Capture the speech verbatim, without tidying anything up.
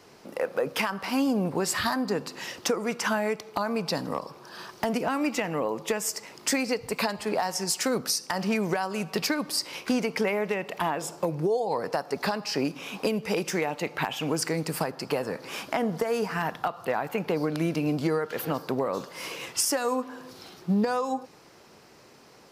campaign was handed to a retired army general. And the army general just treated the country as his troops, and he rallied the troops. He declared it as a war that the country, in patriotic passion, was going to fight together. And they had up there, I think they were leading in Europe, if not the world. So no